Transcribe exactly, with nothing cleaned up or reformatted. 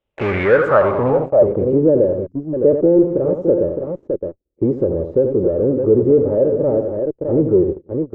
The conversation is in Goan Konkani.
कुरियर फारीकणीक फारकेची जाल्यार ते पळोवन त्रास जाता. ही समस्या सुदारूंक गरजे भायर त्रास आनी गैर